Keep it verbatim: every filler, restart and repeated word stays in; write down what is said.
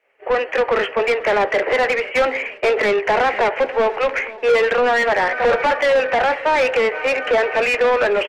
Encuentro correspondiente a la tercera división entre el Tarrasa Fútbol Club y el Roda de Bará. Por parte del Tarrasa hay que decir que han salido los